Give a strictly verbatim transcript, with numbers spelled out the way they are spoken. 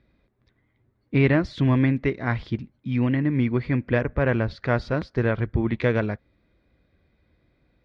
Era sumamente ágil y un enemigo ejemplar para las cazas de la República Galáctica.